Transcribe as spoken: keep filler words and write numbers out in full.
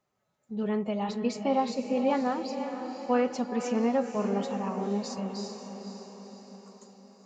Durante las vísperas sicilianas fue hecho prisionero por los aragoneses.